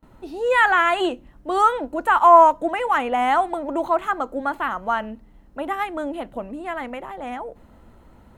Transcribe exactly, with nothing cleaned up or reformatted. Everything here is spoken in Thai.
เฮียอะไรมึงกูจะออกกูไม่ไหวแล้วมึงดูเขาทำกับกูมาสามวันไม่ได้มึงเหตุผลพี่อะไรไม่ได้แล้ว